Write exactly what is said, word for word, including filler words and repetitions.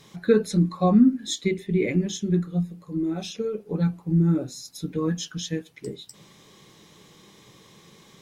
Die Abkürzung "com" steht für die englischen Begriffe "commercial" oder "commerce", zu deutsch "geschäftlich".